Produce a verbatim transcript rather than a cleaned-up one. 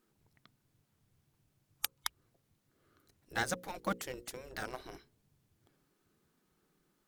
Dadze pɔnkɔ tuntum da no ho.